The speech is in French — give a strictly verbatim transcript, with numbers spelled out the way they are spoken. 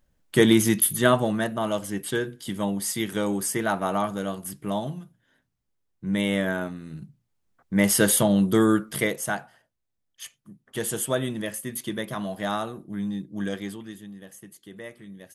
que les étudiants vont mettre dans leurs études qui vont aussi rehausser la valeur de leur diplôme. Mais, euh, mais ce sont deux très... Ça, je- que ce soit l'Université du Québec à Montréal ou, l'uni- ou le réseau des universités du Québec, l'Université